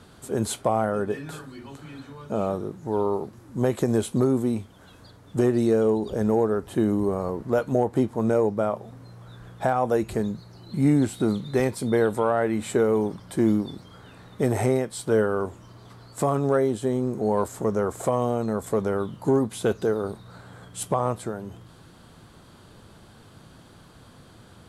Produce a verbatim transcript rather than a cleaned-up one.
inspired it. Uh, we're making this movie video in order to uh, let more people know about how they can use the Dancing Bear Variety Show to enhance their fundraising or for their fun or for their groups that they're sponsoring.